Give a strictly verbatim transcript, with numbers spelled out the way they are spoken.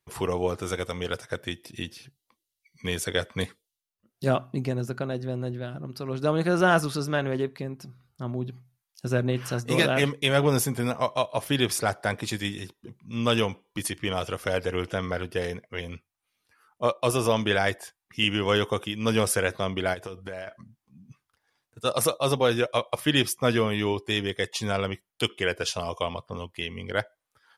fura volt ezeket a méreteket így, így nézegetni. Ja, igen, ezek a negyven negyvenhárom colos, de mondjuk az Asus az menő egyébként amúgy ezernégyszáz dollár. Igen, én, én megmondom szintén, a, a, a Philips láttán kicsit így egy nagyon pici pillanatra felderültem, mert ugye én, én az az Ambilight hívő vagyok, aki nagyon szeretne Ambilightot, de az, az a baj, hogy a, a Philips nagyon jó tévéket csinál, amik tökéletesen alkalmatlanok gamingre.